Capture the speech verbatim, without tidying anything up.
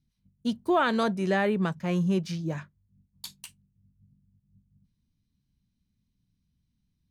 iko anọ dị larịị maka ihe ji ya.